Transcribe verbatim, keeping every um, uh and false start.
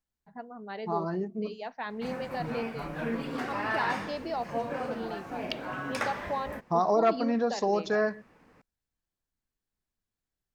हम हमारे हाँ दोस्तों ये से तो या फैमिली में कर लेते हैं, तो हम चाह के भी ऑफिस में मिल नहीं पाते कि कब कौन हाँ, और उसको अपनी यूज जो कर सोच लेगा। है